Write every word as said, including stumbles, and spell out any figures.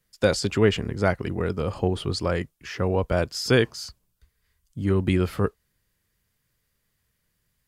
It's that situation exactly where the host was like, show up at six, you'll be the first.